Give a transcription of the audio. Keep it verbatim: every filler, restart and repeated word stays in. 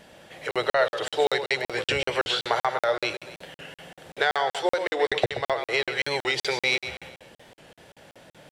in regards to Floyd Mayweather Junior versus Muhammad Ali. Now, Floyd Mayweather came out in an interview recently